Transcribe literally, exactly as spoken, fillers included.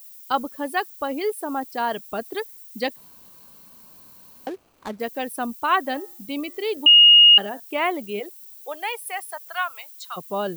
अबखज़क पहिल समाचार पत्र जकर आ जकर संपादन दिमित्री गुप्ता द्वारा कयल गेल, उन्नैस सए सत्रह मे छपल।